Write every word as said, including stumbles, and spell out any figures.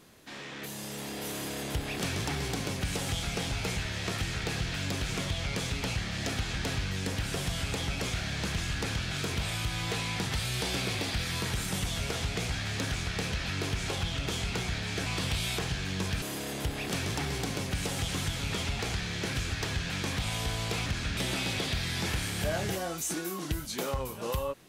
数情報